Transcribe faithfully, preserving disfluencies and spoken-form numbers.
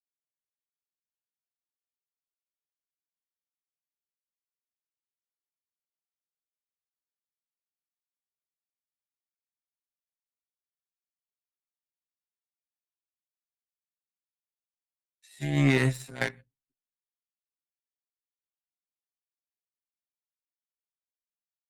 Sí, exacto.